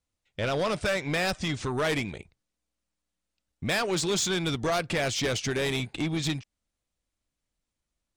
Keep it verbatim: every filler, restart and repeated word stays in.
And I want to thank Matthew for writing me. Matt was listening to the broadcast yesterday, and he, he was in